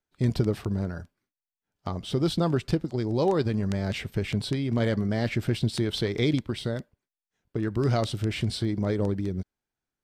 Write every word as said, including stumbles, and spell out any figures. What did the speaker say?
into the fermenter. Um, so this number is typically lower than your mash efficiency. You might have a mash efficiency of, say, eighty percent, but your brew house efficiency might only be in the